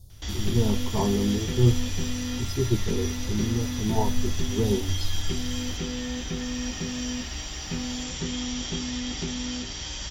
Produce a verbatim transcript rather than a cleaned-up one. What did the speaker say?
Yeah, Colin, because specifically in metamorphic range.